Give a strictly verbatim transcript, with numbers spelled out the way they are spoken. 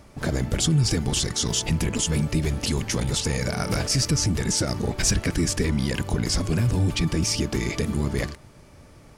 En personas de ambos sexos entre los veinte y veintiocho años de edad. Si estás interesado, acércate este miércoles a Dorado ochenta y siete de nueve a